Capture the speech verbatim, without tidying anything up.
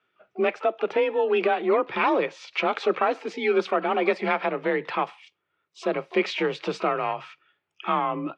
Next up the table, we got your Palace. Chuck, surprised to see you this far down. I guess you have had a very tough set of fixtures to start off. Um,